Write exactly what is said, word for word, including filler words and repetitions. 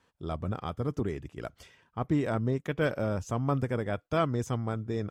ලබන අතරතුරේදී කියලා. අපි මේකට සම්බන්ධ කරගත්තා මේ සම්බන්ධයෙන්